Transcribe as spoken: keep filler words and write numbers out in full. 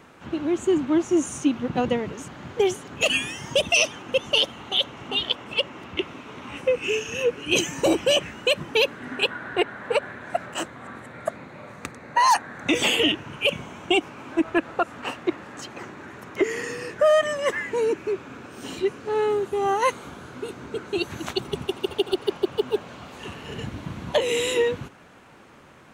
Wait, where's his, where's his zebra? Oh, there it is. There's... Oh, God.